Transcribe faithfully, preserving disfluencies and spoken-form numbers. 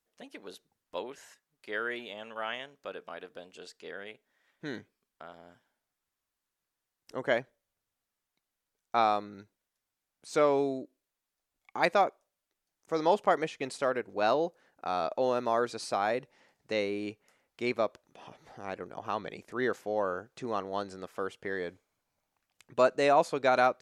I think it was both Gary and Ryan, but it might have been just Gary. Hmm. Uh, okay. Um, so I thought, for the most part, Michigan started well. Uh, O M Rs aside, they gave up, I don't know how many, three or four two-on-ones in the first period. But they also got out